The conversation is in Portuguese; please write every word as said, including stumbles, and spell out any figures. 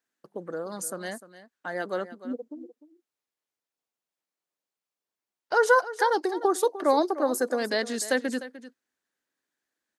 a cobrança, né. Aí agora eu tô eu já cara, eu tenho um curso pronto pra você ter uma ideia de cerca de